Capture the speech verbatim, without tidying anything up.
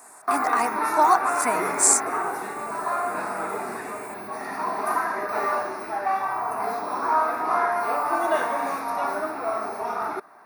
And I bought things.